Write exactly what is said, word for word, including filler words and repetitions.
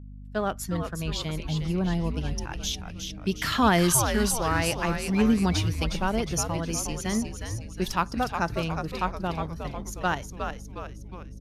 fill out some information, and you and I will be in touch. Because here's why I really want you to think about it this holiday season. We've talked about cuffing, we've talked about all the things, but